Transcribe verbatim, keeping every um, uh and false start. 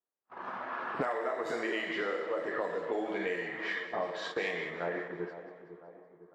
Now, that was in the age, uh, what they call the golden age of Spain, right?